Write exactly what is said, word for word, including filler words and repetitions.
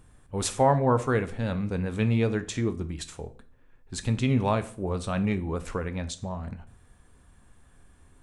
I was far more afraid of him than of any other two of the beast folk. His continued life was, I knew, a threat against mine.